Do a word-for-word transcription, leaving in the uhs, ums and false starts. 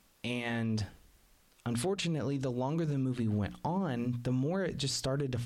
And unfortunately, the longer the movie went on, the more it just started to